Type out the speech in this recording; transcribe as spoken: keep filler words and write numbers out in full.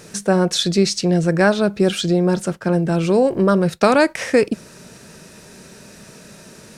dwudziesta trzydzieści na zegarze, pierwszy dzień marca w kalendarzu. Mamy wtorek i